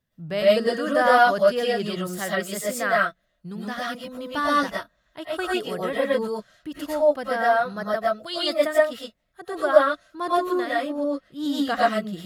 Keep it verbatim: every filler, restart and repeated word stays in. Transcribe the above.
ꯕꯦꯡꯒꯂꯨꯔꯨꯗ ꯍꯣꯇꯦꯜꯒꯤ room service ꯑꯁꯤꯅ ꯅꯨꯡꯗꯥꯡꯒꯤ ꯄꯨꯡ ꯅꯤꯄꯥꯜꯗ ꯑꯩꯈꯣꯏꯒꯤ ꯑꯣꯔꯗꯔ ꯑꯗꯨ ꯄꯤꯊꯣꯛꯄꯗ ꯃꯇꯝ ꯀꯨꯏꯅ ꯆꯪꯈꯤ ꯑꯗꯨꯒ ꯃꯗꯨꯅ ꯑꯩꯕꯨ ꯏ ꯀꯥꯍꯟꯈꯤ꯫